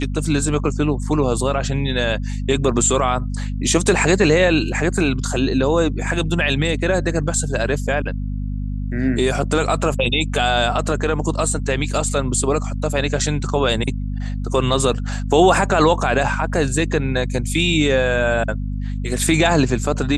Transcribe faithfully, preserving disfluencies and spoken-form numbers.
الطفل لازم ياكل فول فول وهو صغير عشان ين- يكبر بسرعه. شفت الحاجات اللي هي الحاجات اللي بتخلي اللي هو حاجه بدون علميه كده، ده كان بيحصل في الارياف فعلا. امم. يحط لك قطره في عينيك، آه، قطره كده ممكن اصلا تعميك اصلا، بس بقول لك حطها في عينيك عشان تقوي عينيك، تقوي النظر. فهو حكى على الواقع ده، حكى ازاي كان كان في آه، كان في جهل في الفتره دي